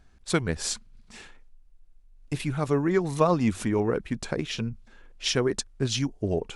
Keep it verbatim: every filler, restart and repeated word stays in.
So, miss, if you have a real value for your reputation, show it as you ought.